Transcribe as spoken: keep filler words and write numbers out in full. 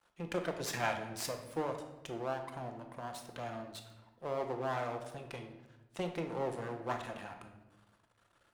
He took up his hat and set forth to walk home across the downs, all the while thinking, thinking over what had happened.